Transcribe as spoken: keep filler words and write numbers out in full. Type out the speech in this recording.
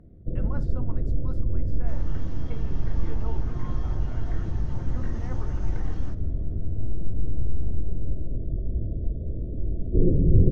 unless someone explicitly said, hey, you know, roofing contractors, you're never going to get it.